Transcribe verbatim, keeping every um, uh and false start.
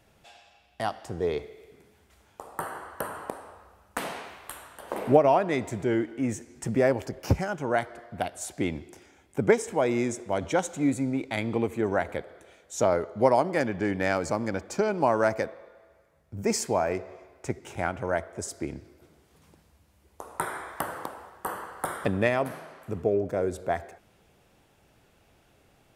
out to there. What I need to do is to be able to counteract that spin. The best way is by just using the angle of your racket. So what I'm going to do now is I'm going to turn my racket this way to counteract the spin. And now the ball goes back